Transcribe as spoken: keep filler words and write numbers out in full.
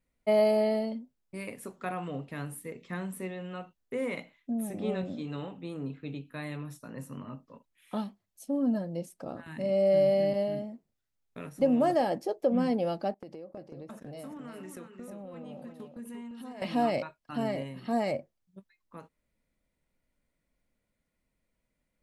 えー、で、そこからもうキャンセル、キャンセルになって、うん次のうん。日の便に振り替えましたね、その後。あ、そうなんですか。はい。うんうんうん。えだからー、でもまその、だちょっとうん。前に分かっててよかったであ、すね。そうなんですよ。う空港に行く直ん。前ぐはいらいにはい分かったんはいで、はい。よかっ